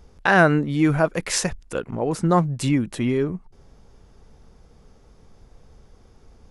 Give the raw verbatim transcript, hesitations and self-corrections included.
and you have accepted what was not due to you.